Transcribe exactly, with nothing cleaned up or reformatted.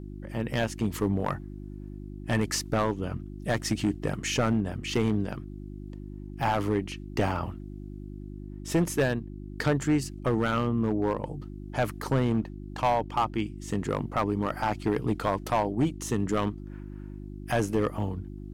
and asking for more, and expel them, execute them, shun them, shame them. Average down. Since then, countries around the world have claimed tall poppy syndrome, probably more accurately called tall wheat syndrome, as their own.